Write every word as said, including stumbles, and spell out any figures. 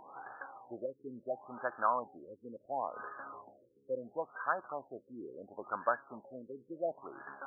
Direct injection technology has been applied that injects high-pressure fuel into the combustion chamber directly